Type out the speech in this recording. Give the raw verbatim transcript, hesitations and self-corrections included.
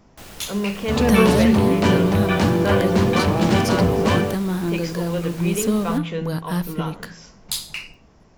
I'm a takes over the breathing function of the lungs.